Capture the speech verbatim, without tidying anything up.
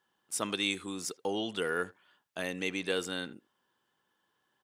somebody who's older and maybe doesn't